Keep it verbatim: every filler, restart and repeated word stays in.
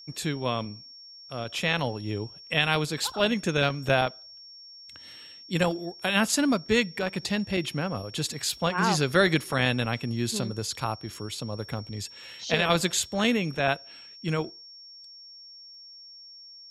to um, uh, channel you, and I was explaining to them that, you know, and I sent him a big, like a ten page memo, just explain, because wow. he's a very good friend and I can use some mm-hmm. of this copy for some other companies. Sure. And I was explaining that, you know,